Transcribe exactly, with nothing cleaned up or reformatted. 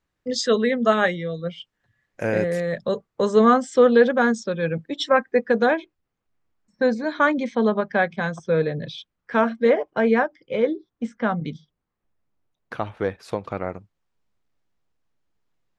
Yapmış olayım daha iyi olur. Evet. Ee, o, o zaman soruları ben soruyorum. Üç vakte kadar sözü hangi fala bakarken söylenir? Kahve, ayak, el, iskambil. Kahve son kararım.